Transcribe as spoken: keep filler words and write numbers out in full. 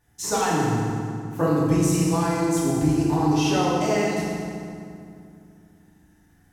Simon from the B C Lions will be on the show, and